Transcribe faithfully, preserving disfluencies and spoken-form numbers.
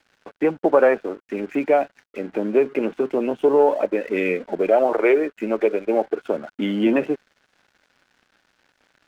tiempo para eso. Significa entender que nosotros no solo eh, operamos redes, sino que atendemos personas. Y en ese